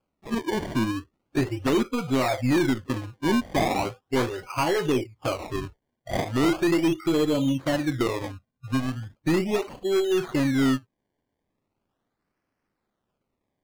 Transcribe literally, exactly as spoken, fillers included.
Issue is vapor transmitted from inside where there's higher vapor pressure, and motion that we create on the inside of the building, due to the exterior cinders